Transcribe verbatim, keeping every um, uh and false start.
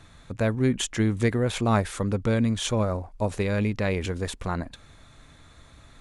but their roots drew vigorous life from the burning soil of the early days of this planet.